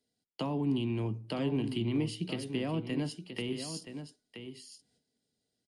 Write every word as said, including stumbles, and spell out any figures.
Ta on innuta ainult inimesi, kes peavad ennast teist